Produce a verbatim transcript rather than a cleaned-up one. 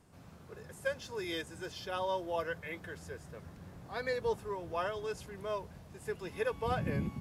What it essentially is, is a shallow water anchor system. I'm able through a wireless remote to simply hit a button